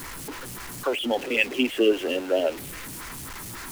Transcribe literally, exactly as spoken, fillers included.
personal pan pieces, and uh,